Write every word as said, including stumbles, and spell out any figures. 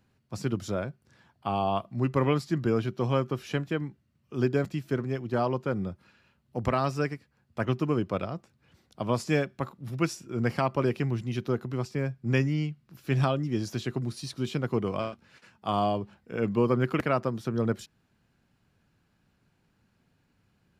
Asi dobře. A můj problém s tím byl, že tohle to všem těm lidem v té firmě udělalo ten obrázek, takhle to bude vypadat. A vlastně pak vůbec nechápali, jak je možný, že to jakoby vlastně není finální věc, že se jako musí skutečně nakodovat. A bylo tam několikrát, tam jsem měl nepříjemný